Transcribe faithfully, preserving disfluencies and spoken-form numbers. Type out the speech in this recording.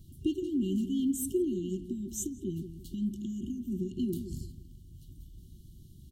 Bydd angen yr un sgiliau bob safle, ond ar raddfa uwch.